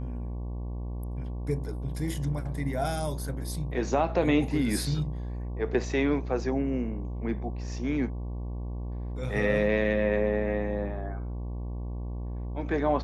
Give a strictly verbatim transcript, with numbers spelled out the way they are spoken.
um, peda- um trecho de um material, sabe assim? Alguma Exatamente coisa isso. assim? Eu pensei em fazer um, um e-bookzinho. Aham. É, Vamos pegar umas